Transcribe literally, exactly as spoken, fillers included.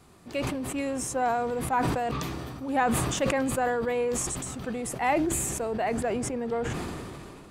Get confused uh, over the fact that we have chickens that are raised to produce eggs, so the eggs that you see in the grocery